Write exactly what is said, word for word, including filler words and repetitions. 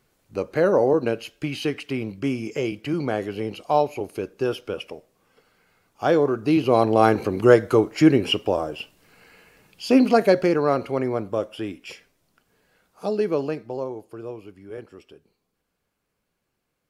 The Para-Ordnance P sixteen B A two magazines also fit this pistol. I ordered these online from Greg Coat Shooting Supplies. Seems like I paid around twenty-one bucks each. I'll leave a link below for those of you interested.